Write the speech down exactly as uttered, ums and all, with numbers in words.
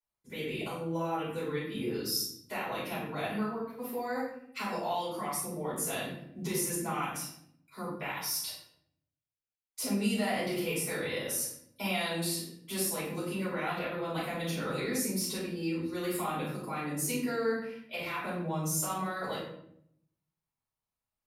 maybe a lot of the reviews that, like, had read her work before have all across the board said, "This is not her best." To me, that indicates there is, and just, like, looking around, everyone, like I mentioned earlier, seems to be really fond of Hook, Line, and Sinker. It happened one summer, like